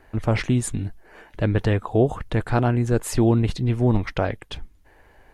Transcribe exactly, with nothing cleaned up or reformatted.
verschließen, damit der Geruch der Kanalisation nicht in die Wohnung steigt.